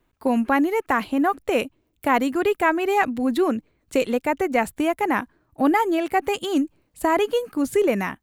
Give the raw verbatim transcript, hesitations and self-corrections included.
Company ᱨᱮ ᱛᱟᱦᱮᱱ ᱚᱠᱛᱮ ᱠᱟᱹᱨᱤᱜᱚᱨᱤ ᱠᱟᱹᱢᱤ ᱨᱮᱭᱟᱜ ᱵᱩᱡᱩᱱ ᱪᱮᱫ ᱞᱮᱠᱟᱛᱮ ᱡᱟᱹᱥᱛᱤ ᱟᱠᱟᱱᱟ ᱚᱱᱟ ᱧᱮᱞ ᱠᱟᱛᱮ ᱤᱧ ᱥᱟᱹᱨᱤᱜᱮᱧ ᱠᱩᱥᱤ ᱞᱮᱱᱟ ᱾